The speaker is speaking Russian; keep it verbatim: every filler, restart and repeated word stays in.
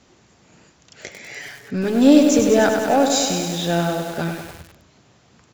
мне тебя очень жалко